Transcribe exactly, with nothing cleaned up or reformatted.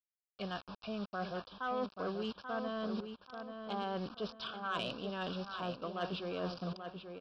in a, paying for a hotel for weeks on end, and just time, you know, it just has the luxury of some luxury